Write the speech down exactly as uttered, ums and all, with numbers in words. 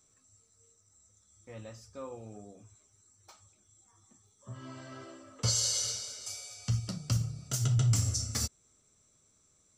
Okay, let's go.